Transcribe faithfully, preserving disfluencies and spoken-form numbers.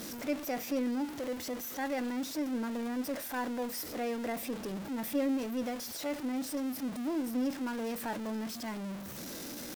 Skrypcja filmu, który przedstawia mężczyzn malujących farbą w sprayu graffiti. Na filmie widać trzech mężczyzn, dwóch z nich maluje farbą na ścianie.